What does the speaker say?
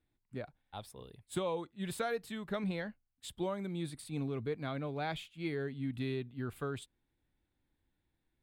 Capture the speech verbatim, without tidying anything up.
Yeah. Absolutely. So you decided to come here, exploring the music scene a little bit. Now, I know last year you did your first